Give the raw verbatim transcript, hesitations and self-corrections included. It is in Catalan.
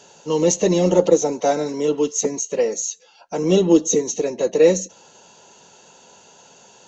només tenia un representant en mil vuit-cents tres. En mil vuit-cents trenta-tres